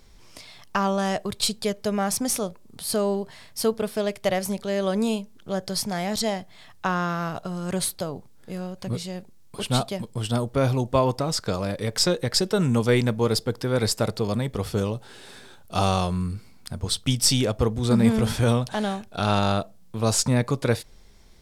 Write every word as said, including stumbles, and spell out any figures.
Ale určitě to má smysl. Jsou, jsou profily, které vznikly loni, letos na jaře a uh, rostou. Jo, takže možná, určitě. Možná úplně hloupá otázka, ale jak se, jak se ten novej nebo respektive restartovaný profil um, nebo spící a probuzený mm-hmm. profil a vlastně jako trefí?